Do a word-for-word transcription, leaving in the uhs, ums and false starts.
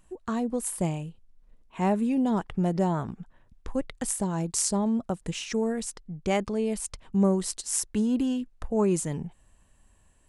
I will say, have you not, madame, put aside some of the surest, deadliest, most speedy poison